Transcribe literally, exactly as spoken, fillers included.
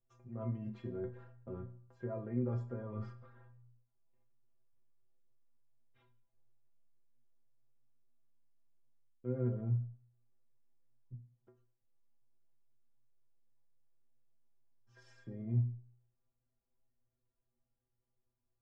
na Meet, né? Pra ser além das telas. Aham. Sim.